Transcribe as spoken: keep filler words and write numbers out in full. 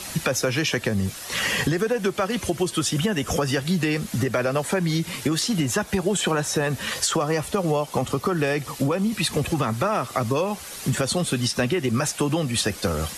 passagers chaque année. Les vedettes de Paris proposent aussi bien des croisières guidées, des balades en famille et aussi des apéros sur la Seine, soirées after work entre collègues ou amis puisqu'on trouve un bar à bord, une façon de se distinguer des mastodontes du secteur.